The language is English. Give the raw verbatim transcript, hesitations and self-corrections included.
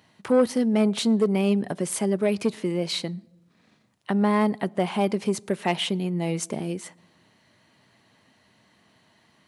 Porter mentioned the name of a celebrated physician, a man at the head of his profession in those days.